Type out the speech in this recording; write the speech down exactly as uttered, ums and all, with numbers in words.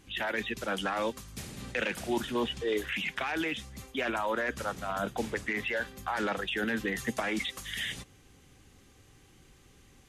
garantizar ese traslado de recursos eh, fiscales y a la hora de trasladar competencias a las regiones de este país.